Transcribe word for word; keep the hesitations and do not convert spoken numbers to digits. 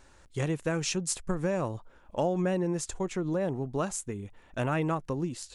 Yet if thou shouldst prevail, all men in this tortured land will bless thee, and I not the least.